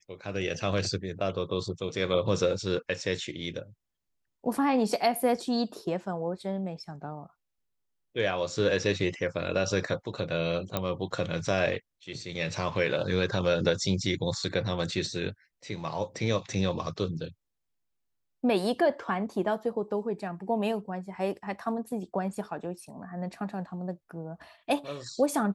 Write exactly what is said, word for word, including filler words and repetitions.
我看的演唱会视频大多都是周杰伦或者是 S H E 的。我发现你是 S H E 铁粉，我真没想到啊。对啊，我是 S H E 铁粉的，但是可不可能，他们不可能再举行演唱会了，因为他们的经纪公司跟他们其实挺矛，挺有挺有矛盾的。每一个团体到最后都会这样，不过没有关系，还还他们自己关系好就行了，还能唱唱他们的歌。哎，我想